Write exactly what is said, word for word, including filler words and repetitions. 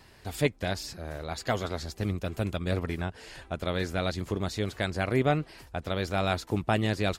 efectes, eh, les causes les estem intentant també esbrinar a través de les informacions que ens arriben, a través de les companyes i els